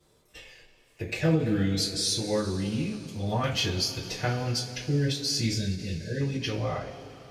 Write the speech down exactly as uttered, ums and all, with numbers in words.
The Kelligrews Soiree launches the town's tourist season in early July.